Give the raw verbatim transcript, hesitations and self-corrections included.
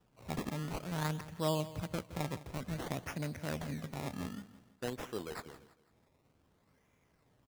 around the role of public-private partnerships in encouraging development. Thanks for listening.